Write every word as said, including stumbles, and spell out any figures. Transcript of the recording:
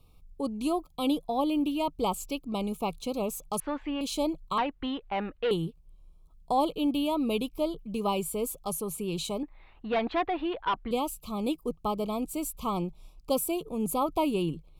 उद्योग आणि all India plastic manufacturers association I P M A, all India medical devices association यांच्यातही आपल्या स्थानिक उत्पादनांचे स्थान कसे उंचावता येईल